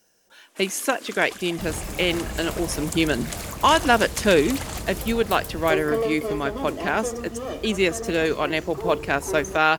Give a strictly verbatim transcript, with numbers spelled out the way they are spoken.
He's such a great dentist and an awesome human. I'd love it too if you would like to write a review for my podcast. It's easiest to do on Apple Podcasts so far.